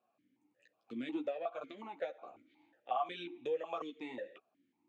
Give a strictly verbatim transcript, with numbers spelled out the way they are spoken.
تو میں جو دعویٰ کرتا ہوں نا کہ عامل دو نمبر ہوتے ہیں